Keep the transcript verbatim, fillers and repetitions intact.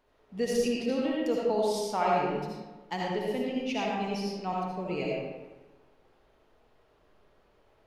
This included the hosts Thailand and the defending champions North Korea.